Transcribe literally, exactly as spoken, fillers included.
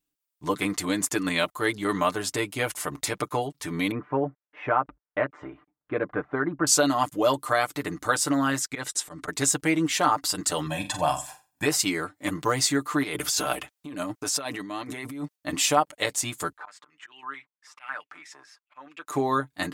Looking to instantly upgrade your Mother's Day gift from typical to meaningful? Shop Etsy. Get up to thirty percent off well-crafted and personalized gifts from participating shops until May twelfth. This year, embrace your creative side. You know, the side your mom gave you. And shop Etsy for custom jewelry, style pieces, home decor, and